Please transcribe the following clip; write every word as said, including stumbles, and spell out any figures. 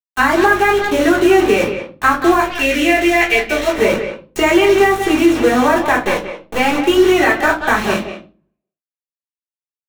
ᱟᱭᱢᱟ ᱜᱟᱱ ᱠᱷᱮᱞᱳᱰᱤᱭᱟᱹ ᱜᱮ ᱟᱠᱚᱣᱟᱜ ᱠᱮᱨᱤᱭᱟᱨ ᱨᱮᱭᱟᱜ ᱮᱛᱚᱦᱚᱵ ᱨᱮ ᱪᱮᱞᱮᱧᱡᱟᱨ ᱥᱤᱨᱤᱡ ᱵᱮᱣᱦᱟᱨ ᱠᱟᱛᱮ ᱨᱮᱝᱠᱤᱝ ᱨᱮ ᱨᱟᱠᱟᱵ ᱛᱟᱦᱮᱸ।